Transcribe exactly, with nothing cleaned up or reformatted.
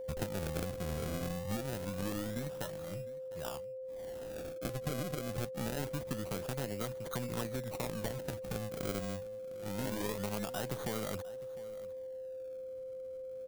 Ja. Also für das Internet neues Sichtgewicht. Ich habe ja gesagt, es kommen immer hier die Formen Samstag sind, ähm, nochmal eine alte Folge, also